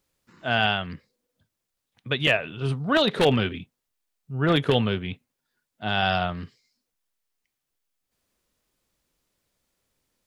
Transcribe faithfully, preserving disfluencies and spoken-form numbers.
Um, but yeah, it was a really cool movie. Really cool movie. Um,